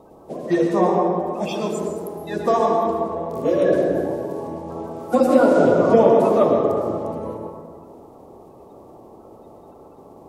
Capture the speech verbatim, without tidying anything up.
Piętno, اشرف piętno. Chodź na to, no, to